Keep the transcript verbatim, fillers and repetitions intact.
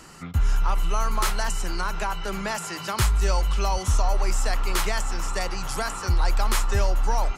I've learned my lesson, I got the message. I'm still close, always second guessing, steady dressing like I'm still broke.